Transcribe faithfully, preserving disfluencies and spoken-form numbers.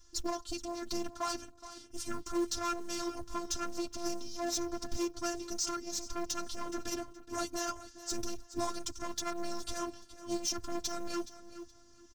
This will keep all your data private. If you're a Proton Mail or Proton V P N user with a paid plan, you can start using Proton Calendar Beta right now. Simply log into Proton Mail account, use your Proton Mail.